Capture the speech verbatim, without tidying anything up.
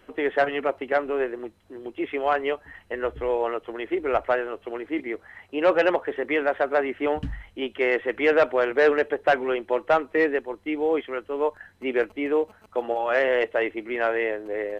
que se ha venido practicando desde mu muchísimos años en nuestro, en nuestro municipio, en las playas de nuestro municipio, y no queremos que se pierda esa tradición y que se pierda pues el ver un espectáculo importante, deportivo y sobre todo divertido como es esta disciplina de, de,